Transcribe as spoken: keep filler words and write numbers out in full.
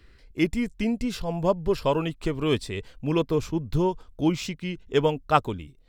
এটির তিনটি সম্ভাব্য স্বরনিক্ষেপ রয়েছে, মূলত শুদ্ধ, কৈশিকি এবং কাকলি।